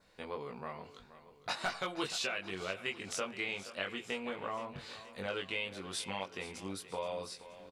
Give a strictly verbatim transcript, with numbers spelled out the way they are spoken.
And what went wrong? I wish I knew. I think in some games everything went wrong. In other games it was small things, loose balls,